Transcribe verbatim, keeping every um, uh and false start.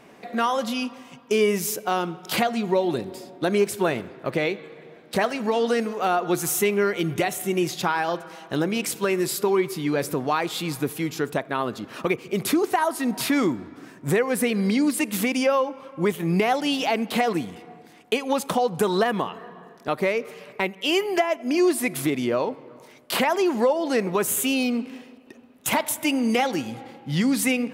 Technology is um, Kelly Rowland. Let me explain, okay? Kelly Rowland uh, was a singer in Destiny's Child, and let me explain this story to you as to why she's the future of technology. Okay, in two thousand two, there was a music video with Nelly and Kelly. It was called Dilemma, okay? And in that music video, Kelly Rowland was seen texting Nelly using